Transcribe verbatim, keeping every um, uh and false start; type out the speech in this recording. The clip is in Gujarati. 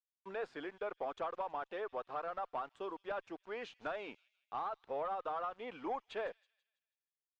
તમને સિલિન્ડર પહોંચાડવા માટે વધારાના પાંચસો રૂપિયા ચૂકવીશ નહીં. આ થોડા દાડાની લૂંટ છે.